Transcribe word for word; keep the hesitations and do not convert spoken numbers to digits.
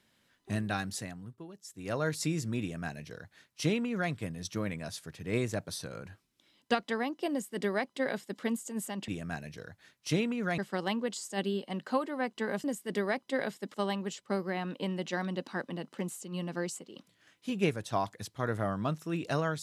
And I'm Sam Lupowitz, the L R C's media manager. Jamie Rankin is joining us for today's episode. Doctor Rankin is the director of the Princeton Center media manager. Jamie Rankin for Language Study and co-director of is the director of the, the language program in the German department at Princeton University. He gave a talk as part of our monthly L R C